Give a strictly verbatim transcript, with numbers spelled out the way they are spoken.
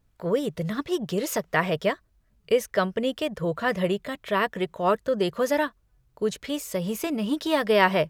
कोई इतना भी गिर सकता है क्या? इस कंपनी के धोखाधड़ी का ट्रैक रिकॉर्ड तो देखो ज़रा, कुछ भी सही से नहीं किया गया है।